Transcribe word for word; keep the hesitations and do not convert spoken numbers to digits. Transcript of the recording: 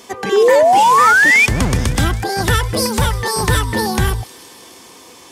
Happy, happy, happy.